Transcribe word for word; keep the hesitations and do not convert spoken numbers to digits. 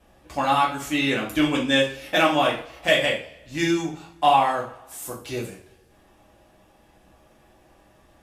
pornography and I'm doing this. And I'm like, hey, hey, you are forgiven.